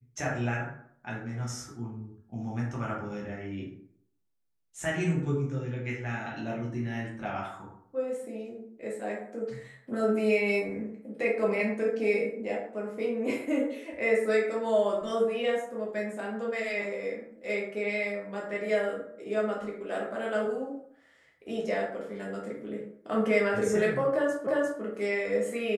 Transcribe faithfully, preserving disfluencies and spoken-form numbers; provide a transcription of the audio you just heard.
charlar al menos un, un momento para poder ahí salir un poquito de lo que es la, la rutina del trabajo. Pues sí, exacto. Más bien te comento que ya por fin estoy como dos días como pensándome eh, qué materia iba a matricular para la U y ya por fin las matriculé. Aunque ¿En matriculé serio? pocas, pocas porque sí.